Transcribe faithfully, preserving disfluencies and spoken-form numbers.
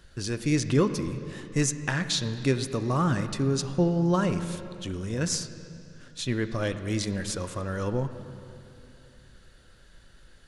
As if he is guilty, his action gives the lie to his whole life, Julius, she replied, raising herself on her elbow.